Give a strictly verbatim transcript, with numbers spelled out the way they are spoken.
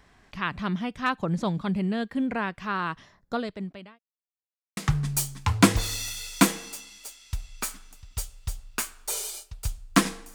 ค่ะทำให้ค่าขนส่งคอนเทนเนอร์ขึ้นราคาก็เลยเป็นไปได้